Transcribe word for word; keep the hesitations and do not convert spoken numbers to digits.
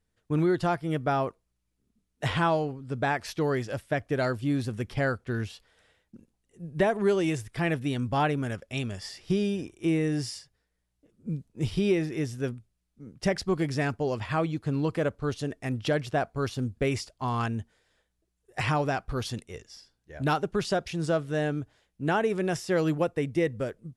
when we were talking about how the backstories affected our views of the characters, that really is kind of the embodiment of Amos. He is, he is, is the textbook example of how you can look at a person and judge that person based on how that person is. Yeah. Not the perceptions of them, not even necessarily what they did, but